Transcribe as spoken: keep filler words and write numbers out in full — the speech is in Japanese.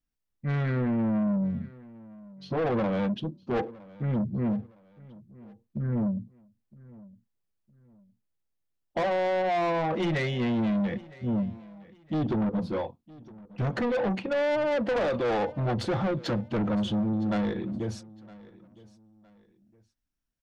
うーん。そうだね。ちょっと、うん、うん、うん。ああ、いいね、いいね、いいね、いいね。うん。いいと思いますよ。逆に沖縄とかだと、もう血入っちゃってるかもしれないです。